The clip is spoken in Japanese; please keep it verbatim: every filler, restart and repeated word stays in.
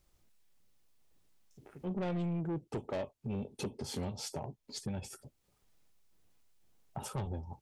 プログラミングとかもちょっとしました？してないですか？あ、そうなんだよ。